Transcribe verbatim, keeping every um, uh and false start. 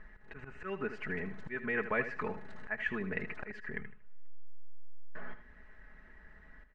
To fulfill this dream, we have made a bicycle actually make ice cream.